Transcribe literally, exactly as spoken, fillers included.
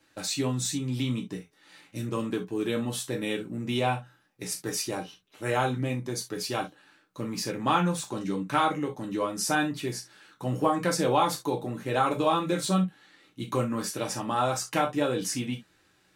relación sin límite, en donde podremos tener un día especial, realmente especial, con mis hermanos, con John Carlo, con Joan Sánchez, con Juan Casebasco, con Gerardo Anderson y con nuestras amadas Katia del C D